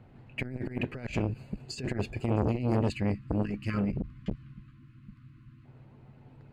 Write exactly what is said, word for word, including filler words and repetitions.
During the Great Depression, citrus became the leading industry in Lake County.